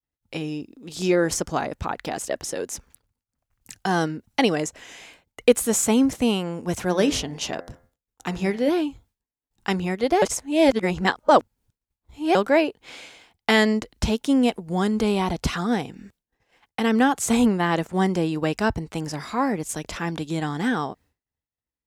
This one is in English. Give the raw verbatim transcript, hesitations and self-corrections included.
a year supply of podcast episodes. Um, anyways, it's the same thing with relationship. I'm here today. I'm here today. Yeah, dream out. Whoa. Yeah, great. And taking it one day at a time. And I'm not saying that if one day you wake up and things are hard, it's like time to get on out.